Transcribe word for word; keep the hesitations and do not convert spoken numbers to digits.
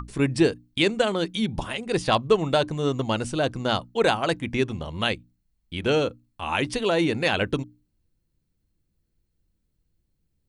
Fridge എന്താണ് ഈ ഭയങ്കര ശബ്ദമുണ്ടാക്കുന്നതെന്ന് മനസ്സിലാക്കുന്ന ഒരാളെ കിട്ടിയത് നന്നായി. ഇത് ആഴ്ചകളായി എന്നെ അലട്ടുന്നു.